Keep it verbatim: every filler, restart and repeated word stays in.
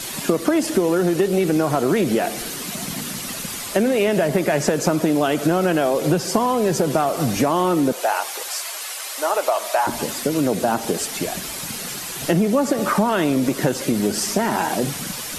to a preschooler who didn't even know how to read yet. And in the end, I think I said something like, no, no, no, the song is about John the Baptist, not about Baptists. There were no Baptists yet. And he wasn't crying because he was sad.